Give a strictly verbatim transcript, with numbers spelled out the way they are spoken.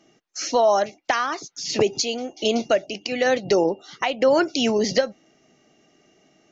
For task switching in particular though, I don't use the